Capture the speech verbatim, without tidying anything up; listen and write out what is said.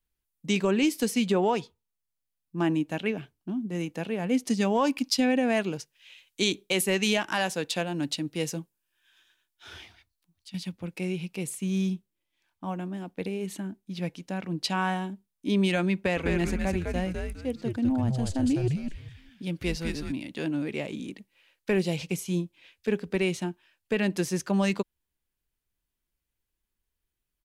digo, listo, sí, yo voy. Manita arriba, ¿no? Dedito arriba, listo, yo voy, qué chévere verlos. Y ese día a las ocho de la noche empiezo, ay, muchacha, ¿por qué dije que sí? Ahora me da pereza. Y yo aquí toda arrunchada y miro a mi perro, perro y me hace carita, carita de, ¿cierto, ¿cierto que no vayas a salir? a salir? Y empiezo, Dios mío, yo no debería ir. Pero ya dije que sí, pero qué pereza. Pero entonces, como digo,